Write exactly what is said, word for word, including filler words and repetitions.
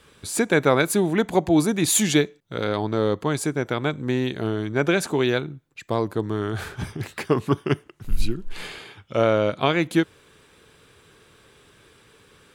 Site Internet, si vous voulez proposer des sujets. Euh, on n'a pas un site Internet, mais une adresse courriel. Je parle comme un, comme un vieux. Euh, en récup.